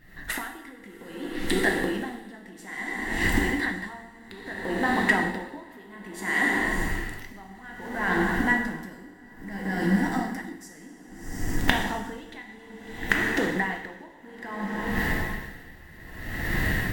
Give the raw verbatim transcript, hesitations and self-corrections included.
Phó Bí thư Thị ủy, Chủ tịch Ủy ban nhân dân thị xã, Nguyễn Thành Thông, Chủ tịch Ủy ban Mặt trận Tổ quốc Việt Nam thị xã. Vòng hoa của đoàn ban thường chữ đời đời nhớ ơn các liệt sĩ. Trong không khí trang nghiêm, tượng đài Tổ quốc ghi công